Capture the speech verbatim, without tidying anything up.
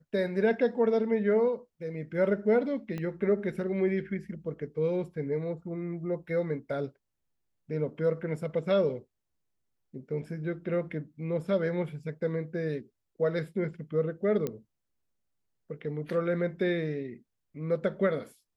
tendría que acordarme yo de mi peor recuerdo, que yo creo que es algo muy difícil porque todos tenemos un bloqueo mental de lo peor que nos ha pasado. Entonces yo creo que no sabemos exactamente cuál es nuestro peor recuerdo, porque muy probablemente no te acuerdas.